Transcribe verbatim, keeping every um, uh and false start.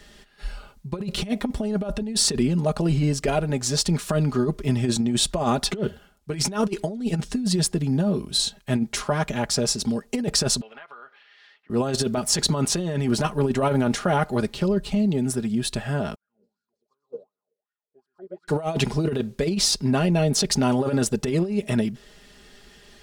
But he can't complain about the new city, and luckily he has got an existing friend group in his new spot. Good. But he's now the only enthusiast that he knows, and track access is more inaccessible than ever. He realized that about six months in, he was not really driving on track or the killer canyons that he used to have. His garage included a base nine nine six nine eleven as the daily and a